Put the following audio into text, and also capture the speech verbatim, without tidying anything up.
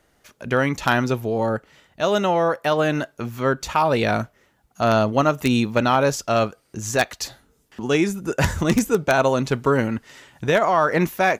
During times of war, Eleanor Ellen Vertalia, uh, one of the Venatus of Zecht, lays the, lays the battle into Brunn. There are, in fact,